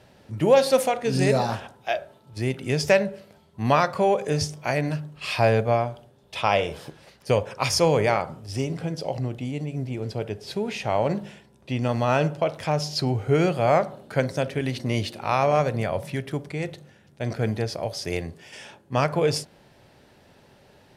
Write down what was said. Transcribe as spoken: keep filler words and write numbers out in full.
Du hast sofort gesehen? Ja. Äh, seht ihr es denn? Marco ist ein halber Thai. So, ach so, ja, sehen können es auch nur diejenigen, die uns heute zuschauen. Die normalen Podcast-Zuhörer können es natürlich nicht, aber wenn ihr auf YouTube geht, dann könnt ihr es auch sehen. Marco ist